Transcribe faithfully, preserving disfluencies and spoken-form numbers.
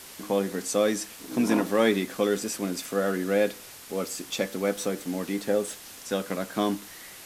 quality for its size. It comes in a variety of colours. This one is Ferrari red, but check the website for more details, Zelcar dot com.